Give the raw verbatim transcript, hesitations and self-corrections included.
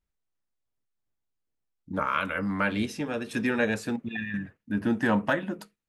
No, no es malísima. De hecho, tiene una canción de, de Twenty One Pilot.